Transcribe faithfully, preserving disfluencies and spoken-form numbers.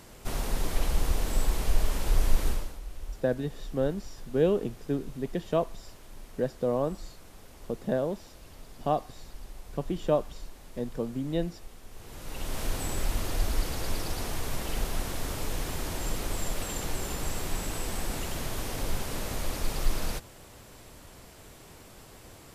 Establishments will include liquor shops, restaurants, hotels, pubs, coffee shops, and convenience